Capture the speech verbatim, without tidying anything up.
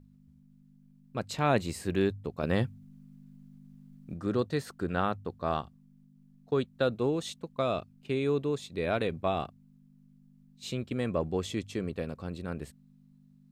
まあ、チャージするとかね、グロテスクなとか、こういった動詞とか形容動詞であれば、新規メンバー募集中みたいな感じなんです。